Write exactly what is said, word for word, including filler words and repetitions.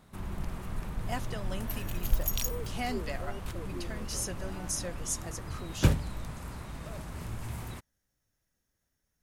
After a lengthy refit, "Canberra" returned to civilian service as a cruise ship.